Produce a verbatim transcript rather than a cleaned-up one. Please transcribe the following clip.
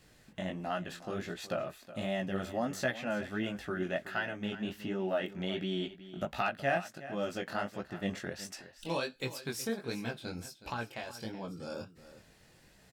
and non-disclosure stuff. And there was one section I was reading through that kind of made me feel like maybe the podcast was a conflict of interest. Well, it, it specifically mentions podcast in one of the